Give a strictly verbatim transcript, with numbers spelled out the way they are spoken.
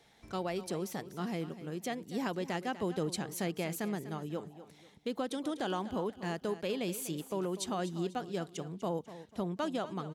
各位早晨，我係陸女珍，以下為大家報道詳細嘅新聞內容。美國總統特朗普誒到比利時布魯塞爾北約總部同北約盟